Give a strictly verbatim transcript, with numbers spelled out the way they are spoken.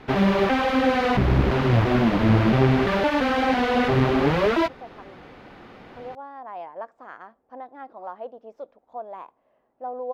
เขาเรียกว่าอะไรอะรักษาพนักงานของเราให้ดีที่สุดทุกคนแหละเรารู้